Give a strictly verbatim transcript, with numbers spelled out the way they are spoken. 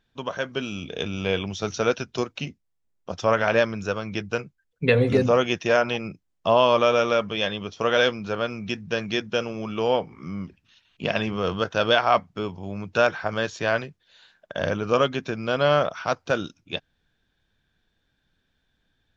برضه بحب ال- ال- المسلسلات التركي، بتفرج عليها من زمان جدا. جميل جدا. لدرجة يعني إن- اه لا لا لا ب- يعني بتفرج عليها من زمان جدا جدا، واللي هو م- يعني ب- بتابعها ب- بمنتهى الحماس يعني. آه لدرجة ان انا حتى ال... يعني